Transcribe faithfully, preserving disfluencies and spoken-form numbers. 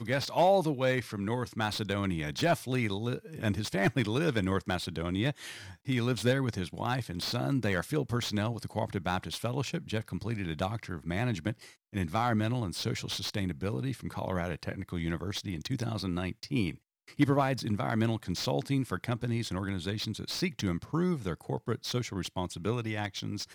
guest all the way from North Macedonia. Jeff Lee li- and his family live in North Macedonia. He lives there with his wife and son. They are field personnel with the Cooperative Baptist Fellowship. Jeff completed a Doctor of Management in Environmental and Social Sustainability from Colorado Technical University in two thousand nineteen. He provides environmental consulting for companies and organizations that seek to improve their corporate social responsibility actions